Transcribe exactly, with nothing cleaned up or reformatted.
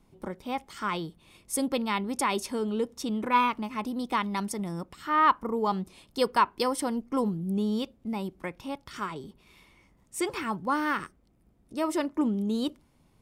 ประเทศไทยซึ่งเป็นงานวิจัยเชิงลึกชิ้นแรกนะคะที่มีการนำเสนอภาพรวมเกี่ยวกับเยาวชนกลุ่มนีดในประเทศไทยซึ่งถามว่าเยาวชนกลุ่มนีด